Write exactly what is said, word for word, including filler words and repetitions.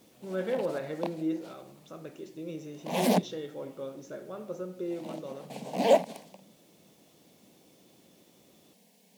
my friend was like having this um some package then he say he say he share with four people it's like one person pay one dollar